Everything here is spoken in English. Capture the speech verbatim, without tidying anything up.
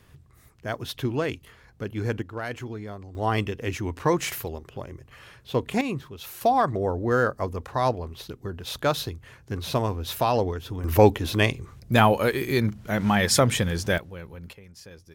that was too late. But you had to gradually unwind it as you approached full employment. So Keynes was far more aware of the problems that we're discussing than some of his followers who invoke his name. Now, in, my assumption is that when, when Keynes says that